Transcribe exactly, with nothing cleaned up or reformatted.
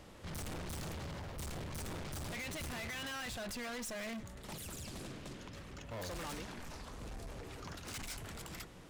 They're gonna take high ground now. I shot too early. Sorry. Oh. Someone on me.